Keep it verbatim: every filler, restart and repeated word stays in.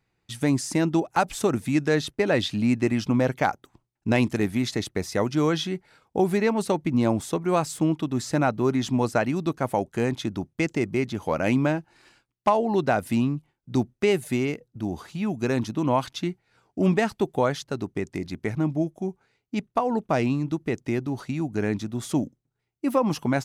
vêm sendo absorvidas pelas líderes no mercado. Na entrevista especial de hoje, ouviremos a opinião sobre o assunto dos senadores Mozarildo Cavalcante, do P T B de Roraima, Paulo Davim, do P V do Rio Grande do Norte, Humberto Costa, do P T de Pernambuco, e Paulo Paim, do P T do Rio Grande do Sul. E vamos começar